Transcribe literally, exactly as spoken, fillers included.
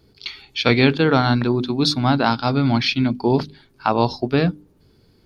شاگرد راننده اتوبوس اومد عقب ماشین و گفت هوا خوبه؟